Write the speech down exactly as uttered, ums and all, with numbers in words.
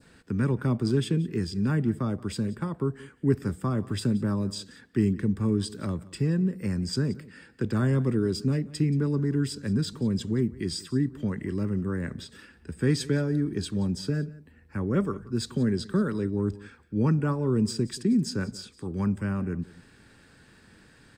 The metal composition is ninety-five percent copper, with the five percent balance being composed of tin and zinc. The diameter is nineteen millimeters, and this coin's weight is three point one one grams. The face value is one cent. However, this coin is currently worth one dollar and sixteen cents for one pound. And